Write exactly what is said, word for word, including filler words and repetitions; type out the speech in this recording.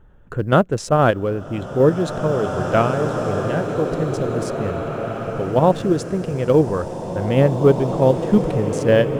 could not decide whether these gorgeous colors were dyes or the natural tints of the skin. But while she was thinking it over, the man who had been called Toopkin said,